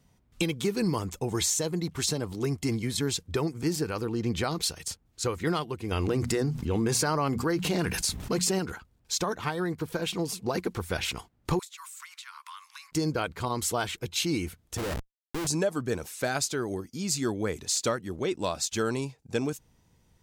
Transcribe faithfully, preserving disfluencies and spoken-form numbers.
In a given month, over seventy percent of LinkedIn users don't visit other leading job sites. So if you're not looking on LinkedIn, you'll miss out on great candidates like Sandra. Start hiring professionals like a professional. Post your free job on linkedin dot com slash achieve today. There's never been a faster or easier way to start your weight loss journey than with